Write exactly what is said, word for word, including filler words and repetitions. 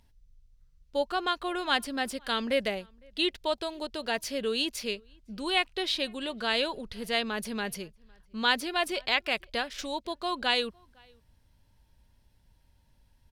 পোকামাকড়ও মাঝে মাঝে কামড়ে দেয়, কীটপতঙ্গ তো গাছে রয়েইছে, দু একটা সেগুলো গায়েও উঠে যায় মাঝে মাঝে, মাঝে মাঝে এক একটা শুঁয়োপোকাও গায়ে উঠে যায়।